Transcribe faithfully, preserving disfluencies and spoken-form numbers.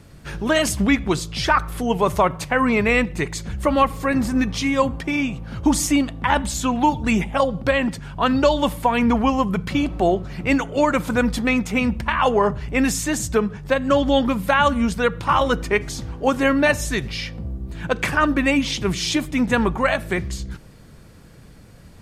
Last week was chock full of authoritarian antics from our friends in the G O P, who seem absolutely hell-bent on nullifying the will of the people in order for them to maintain power in a system that no longer values their politics or their message. A combination of shifting demographics,